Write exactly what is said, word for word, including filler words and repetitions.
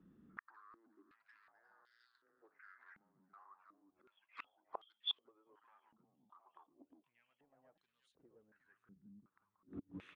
Няма да има някой нов